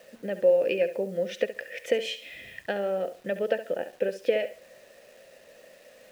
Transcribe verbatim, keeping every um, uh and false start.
nebo i jako muž, tak chceš, uh, nebo takhle, prostě